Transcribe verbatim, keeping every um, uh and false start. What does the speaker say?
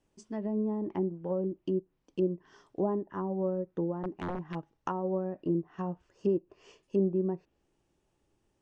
na ganyan and boil it in one hour to one and a half hour in half heat. Hindi mas